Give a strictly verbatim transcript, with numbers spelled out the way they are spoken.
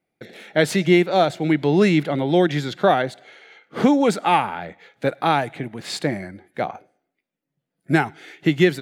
as he gave us when we believed on the Lord Jesus Christ, who was I that I could withstand God? Now, he gives